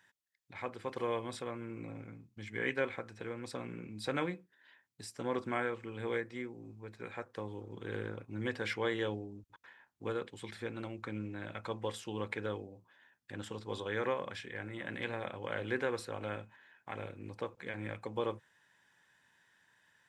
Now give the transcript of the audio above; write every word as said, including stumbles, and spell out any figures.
لحد فترة مثلًا مش بعيدة، لحد تقريبًا مثلًا ثانوي، استمرت معايا الهواية دي وبقيت حتى آآ نميتها شوية و وبدأت وصلت فيها إن أنا ممكن أكبّر صورة كده و يعني صورة تبقى صغيرة أش يعني أنقلها أو أقلدها بس على على نطاق يعني أكبّرها